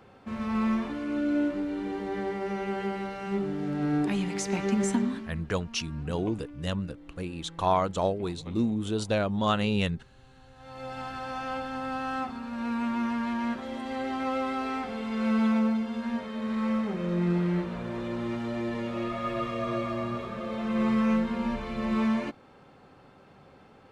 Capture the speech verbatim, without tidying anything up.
Are you expecting someone? And don't you know that them that plays cards always loses their money and...